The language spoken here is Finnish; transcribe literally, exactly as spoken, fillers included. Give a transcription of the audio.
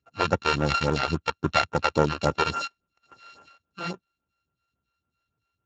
Minkä takia meidän siellä sitten pitää tätä toimintaa tehdä?